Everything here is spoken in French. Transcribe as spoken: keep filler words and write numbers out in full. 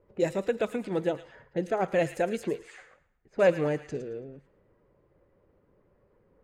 Il y a certaines personnes qui vont dire, je vais te faire appel à ce service, mais soit elles vont être... Euh...